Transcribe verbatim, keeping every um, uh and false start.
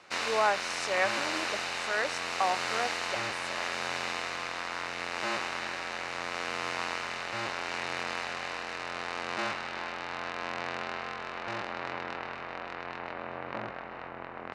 You are certainly the first opera dancer.